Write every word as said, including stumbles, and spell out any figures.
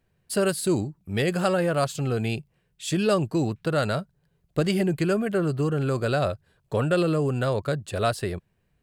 సరస్సు మేఘాలయ రాష్ట్రంలోని షిల్లాంగ్కు ఉత్తరాన పదిహేను కిలోమీటర్ల దూరంలో గల కొండలలో ఉన్న ఒక జలాశయం.